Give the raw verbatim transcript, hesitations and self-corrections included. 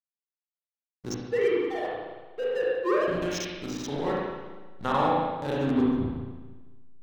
The state brandished the sword, now at a loop.